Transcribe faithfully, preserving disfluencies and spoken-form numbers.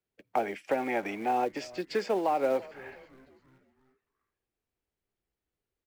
Are they friendly? Are they not? Just, just, just a lot of